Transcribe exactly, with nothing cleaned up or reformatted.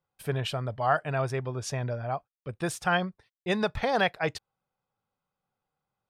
finish on the bar, and I was able to sando that out. But this time, in the panic, I took